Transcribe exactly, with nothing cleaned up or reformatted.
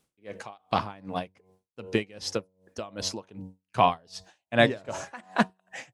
you get caught behind like the biggest of dumbest looking cars, and I yeah. just go,